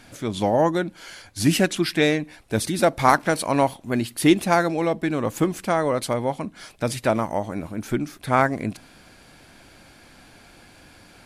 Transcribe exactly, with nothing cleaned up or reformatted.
dafür sorgen, sicherzustellen, dass dieser Parkplatz auch noch, wenn ich zehn Tage im Urlaub bin oder fünf Tage oder zwei Wochen, dass ich danach auch in, noch in fünf Tagen in